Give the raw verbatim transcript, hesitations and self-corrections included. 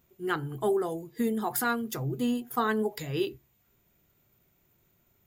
銀澳路勸學生早啲返屋企